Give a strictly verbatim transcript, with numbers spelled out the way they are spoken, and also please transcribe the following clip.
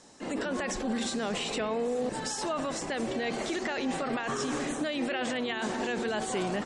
Kontakt z publicznością, słowo wstępne, kilka informacji, no i wrażenia rewelacyjne.